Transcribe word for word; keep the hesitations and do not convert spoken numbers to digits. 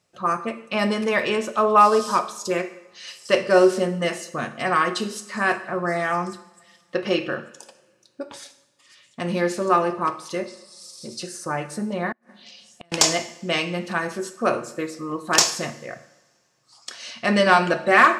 pocket. And then there is a lollipop stick that goes in this one. And I just cut around the paper. Oops. And here's the lollipop stick. It just slides in there. And then it magnetizes closed. There's a little five cent there. And then on the back